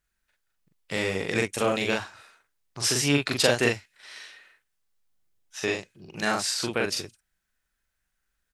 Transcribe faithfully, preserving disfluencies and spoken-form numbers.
eh, electrónica. No sé si escuchaste. Sí, no, súper chill.